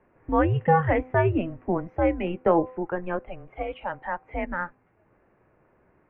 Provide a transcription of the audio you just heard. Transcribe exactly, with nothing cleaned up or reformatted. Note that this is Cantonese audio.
我依家喺西營盤西美道附近有停車場泊車嗎？